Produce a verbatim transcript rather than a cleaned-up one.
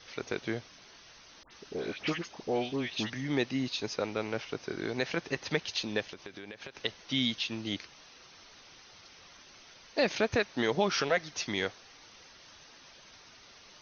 nefret ediyor. Ee, çocuk olduğu için, büyümediği için senden nefret ediyor. Nefret etmek için nefret ediyor. Nefret ettiği için değil. Nefret etmiyor. Hoşuna gitmiyor.